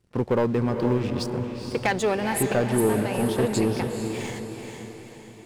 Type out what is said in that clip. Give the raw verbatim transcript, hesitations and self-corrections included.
procurar o dermatologista. Ficar de olho nas Ficar de olho, também, com certeza.